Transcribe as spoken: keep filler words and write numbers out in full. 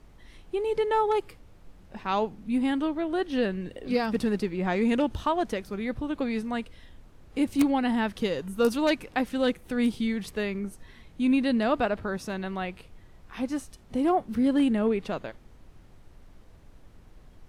You need to know, like, how you handle religion yeah. between the two of you, how you handle politics, what are your political views, and, like, if you want to have kids. Those are, like, I feel like three huge things you need to know about a person, and, like, I just, they don't really know each other.